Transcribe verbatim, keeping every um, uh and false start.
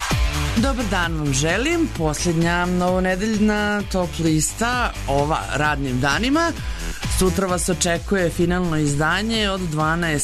Dobar dan vam želim, posljednja novonedeljna top lista ova radnim danima. Sutra vas očekuje finalno izdanje od dvanaest